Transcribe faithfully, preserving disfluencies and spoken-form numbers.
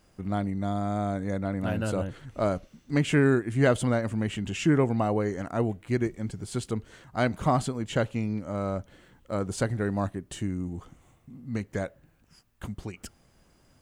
ninety-nine, yeah, ninety-nine. So uh, make sure if you have some of that information to shoot it over my way, and I will get it into the system. I am constantly checking uh, uh, the secondary market to make that complete.